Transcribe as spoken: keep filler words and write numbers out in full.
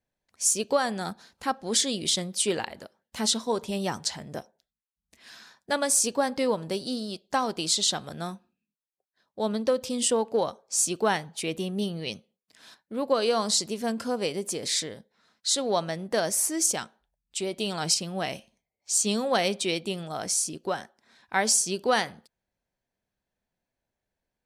习惯呢，它不是与生俱来的，它是后天养成的。那么习惯对我们的意义到底是什么呢？我们都听说过习惯决定命运。如果用史蒂芬·科维的解释，是我们的思想决定了行为，行为决定了习惯，而习惯